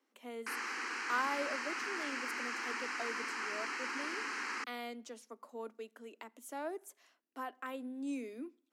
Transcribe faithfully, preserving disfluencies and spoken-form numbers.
because I originally was going to take it over to Europe with me and just record weekly episodes, but I knew